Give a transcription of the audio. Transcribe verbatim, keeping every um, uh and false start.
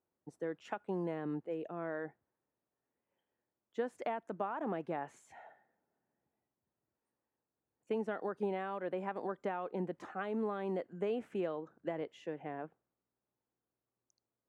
They're chucking them. They are just at the bottom, I guess. Things aren't working out, or they haven't worked out in the timeline that they feel that it should have.